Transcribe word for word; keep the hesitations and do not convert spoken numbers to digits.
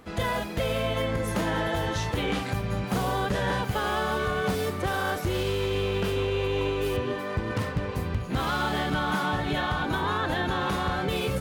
Det finns verstick för det fantasi. Male, malja, male,